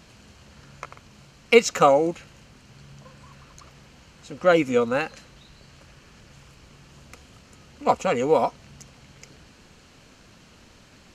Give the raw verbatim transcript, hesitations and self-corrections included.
It's cold. Some gravy on that. Well, I'll tell you what.